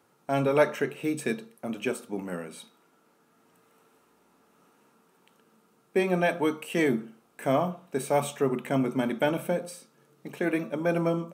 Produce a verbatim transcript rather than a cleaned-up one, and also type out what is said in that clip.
and electric heated and adjustable mirrors. Being a Network Q car, this Astra would come with many benefits, including a minimum